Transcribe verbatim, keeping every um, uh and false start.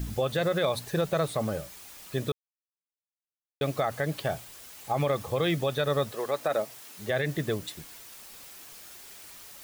बजारे अस्थिरतार समय किंतु आकांक्षा आमर घरोई बजारर दृढ़तार ग्यारंटी देउछि।